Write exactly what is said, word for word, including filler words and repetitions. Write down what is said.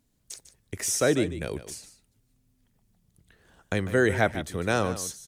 Exciting note. I am very happy to announce